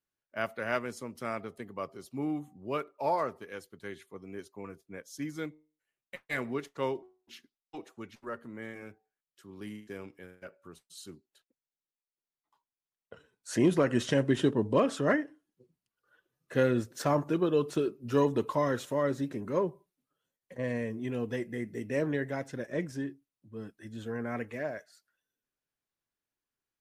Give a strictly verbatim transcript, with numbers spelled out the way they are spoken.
After having some time to think about this move, what are the expectations for the Knicks going into next season? And which coach, coach would you recommend to lead them in that pursuit? Seems like it's championship or bust, right? Because Tom Thibodeau took, drove the car as far as he can go. And, you know, they, they they damn near got to the exit, but they just ran out of gas.